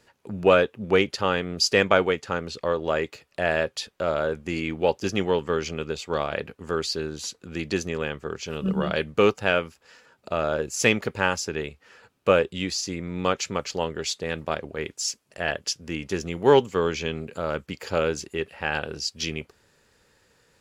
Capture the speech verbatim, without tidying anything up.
what wait times, standby wait times are like at uh, the Walt Disney World version of this ride versus the Disneyland version of the mm-hmm. ride. Both have uh, same capacity, but you see much, much longer standby waits at the Disney World version uh, because it has Genie.